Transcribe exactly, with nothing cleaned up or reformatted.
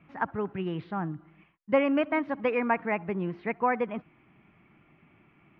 appropriation. The remittance of the earmark revenues recorded in